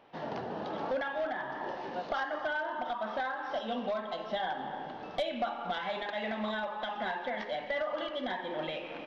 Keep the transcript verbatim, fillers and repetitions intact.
Unang-una, paano ka makapasa sa iyong board exam? Eh, ba bahay na kayo ng mga top notchers eh. Pero ulitin natin ulit.